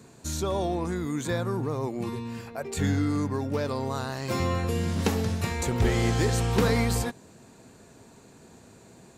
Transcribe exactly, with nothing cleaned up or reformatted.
Soul who's ever rode a tube or wet a line. To me, this place